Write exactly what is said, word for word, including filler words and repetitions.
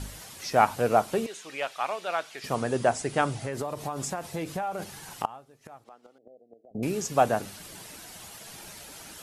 شهر رقه سوریه قرار دارد که شامل دست کم هزار و پانصد پیکر از شهروندان غیر نظامی است و در